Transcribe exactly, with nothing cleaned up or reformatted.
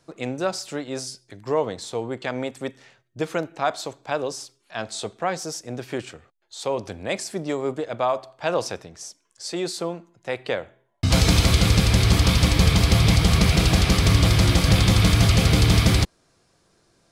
Industry is growing, so we can meet with different types of pedals and surprises in the future. So the next video will be about pedal settings. See you soon, take care.